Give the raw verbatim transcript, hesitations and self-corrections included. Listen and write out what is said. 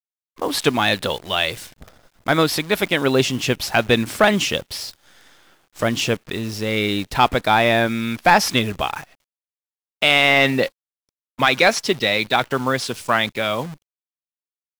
most of my adult life. My most significant relationships have been friendships. Friendship is a topic I am fascinated by. And my guest today, Doctor Marissa Franco,